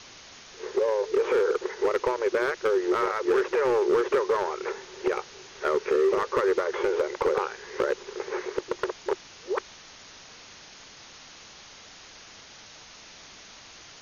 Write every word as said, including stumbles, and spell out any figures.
So, yes, sir. Want to call me back, or you? Uh, we're still we're still going. Yeah. Okay. I'll call you back as soon as I'm clear. Fine. Right.